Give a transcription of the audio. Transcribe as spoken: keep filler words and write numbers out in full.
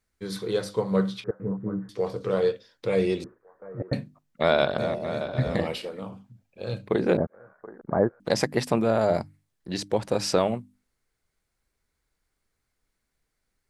e, os- e as commodities que a gente exporta para eles. É, É, é, não acha, não? É. pois é. Mas essa questão da, de exportação